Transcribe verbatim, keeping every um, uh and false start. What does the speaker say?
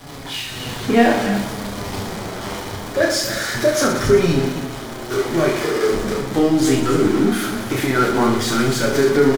Yeah. That's that's a pretty like ballsy move, if you don't mind me saying so. The, the